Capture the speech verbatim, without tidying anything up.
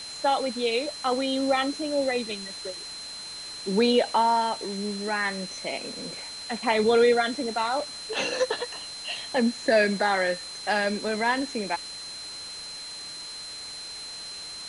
start with you. Are we ranting or raving this week? We are ranting. Okay, what are we ranting about? I'm so embarrassed. Um, we're ranting about